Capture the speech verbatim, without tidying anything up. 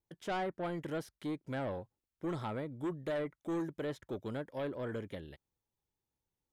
चाय point rusk cake मेळ्ळो, पूण हांवें good diet cold pressed coconut oil order केल्लें.